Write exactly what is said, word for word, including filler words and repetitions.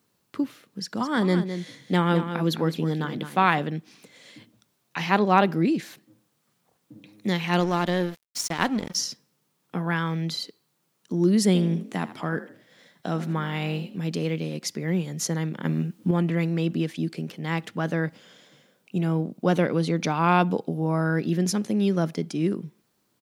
poof, was gone. Was gone. And, and now I, I was working a nine to five, and I had a lot of grief. And I had a lot of sadness around losing that part of my my day-to-day experience. And I'm I'm wondering maybe if you can connect, whether, you know, whether it was your job or even something you love to do.